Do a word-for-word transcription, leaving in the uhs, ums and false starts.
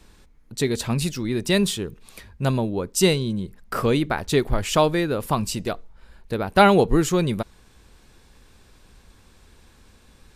这个长期主义的坚持，那么我建议你可以把这块稍微的放弃掉，对吧？当然我不是说你